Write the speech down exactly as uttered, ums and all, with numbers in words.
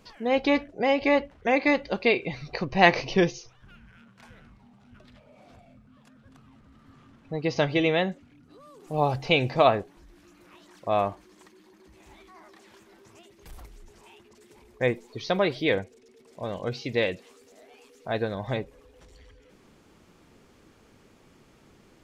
Make it, make it, make it. Okay, go back, I guess. Can I get some healing, man? Oh, thank God. Wow. Wait, there's somebody here. Oh no, or is he dead? I don't know. Wait.